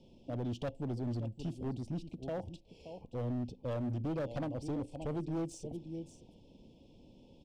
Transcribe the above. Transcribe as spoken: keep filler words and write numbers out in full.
Aber die Stadt wurde so in so ein tiefrotes Licht getaucht und ähm, die Bilder kann man auch sehen auf Travel Deals.